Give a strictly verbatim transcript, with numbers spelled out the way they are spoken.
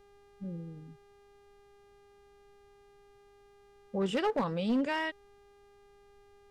嗯，我觉得我们应该